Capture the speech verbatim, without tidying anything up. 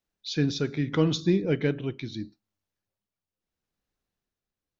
sense que hi consti aquest requisit.